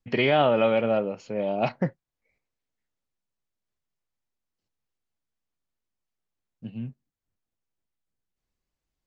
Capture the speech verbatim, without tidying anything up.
Intrigado, la verdad, o sea. Ujú.